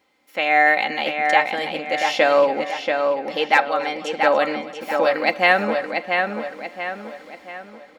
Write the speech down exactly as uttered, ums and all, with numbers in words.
fair, and fair, I definitely and think I the show the show paid that woman to go and to go in with him, with him, with him, with him.